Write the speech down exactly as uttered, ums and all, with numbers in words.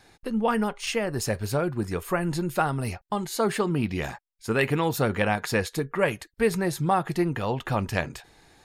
then why not share this episode with your friends and family on social media so they can also get access to great business marketing gold content.